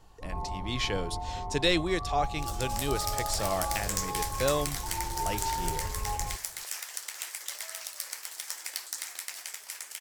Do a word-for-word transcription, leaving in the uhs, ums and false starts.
and T V shows. Today we are talking the newest Pixar animated film, Lightyear.